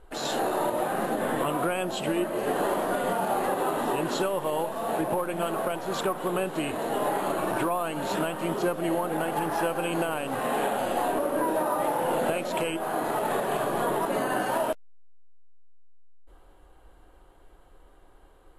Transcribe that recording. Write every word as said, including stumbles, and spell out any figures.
On Grand Street in Soho, reporting on Francisco Clementi drawings nineteen seventy-one and nineteen seventy-nine. Thanks, Kate.